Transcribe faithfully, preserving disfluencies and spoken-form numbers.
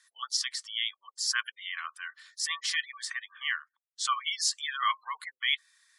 one sixty-eight, one seventy-eight out there. Same shit he was hitting here. So he's either a broken base